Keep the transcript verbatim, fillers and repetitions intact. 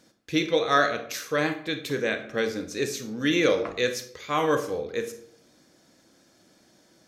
People are attracted to that presence. It's real. It's powerful. It's